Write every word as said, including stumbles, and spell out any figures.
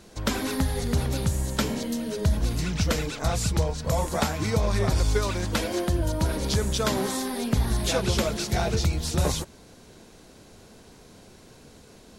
You drink, I smoke, alright. We all here in the building. Jim Jones, got trucks, got Jeeps, let's